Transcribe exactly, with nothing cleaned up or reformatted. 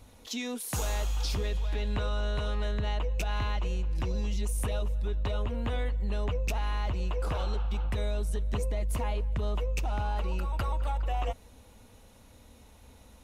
You sweat dripping all on that body. Lose yourself but don't hurt nobody. Call up your girls if it's that type of party.